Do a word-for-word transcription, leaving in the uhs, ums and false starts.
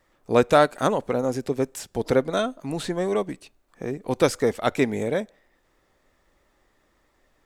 Leták, áno, pre nás je to vec potrebná a musíme ju robiť. Hej. Otázka je v akej miere.